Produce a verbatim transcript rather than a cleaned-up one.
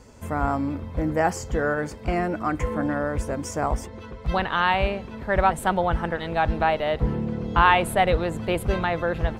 from investors and entrepreneurs themselves. When I heard about Assemble one hundred and got invited, I said it was basically my version of